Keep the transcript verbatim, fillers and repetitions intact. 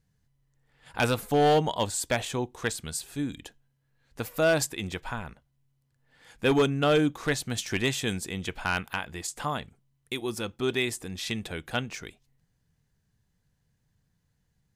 as a form of special Christmas food, the first in Japan. There were no Christmas traditions in Japan at this time. It was a Buddhist and Shinto country.